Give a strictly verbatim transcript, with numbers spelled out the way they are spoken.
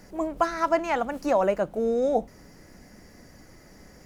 มึงบ้าปะเนี่ยแล้วมันเกี่ยวอะไรกับกู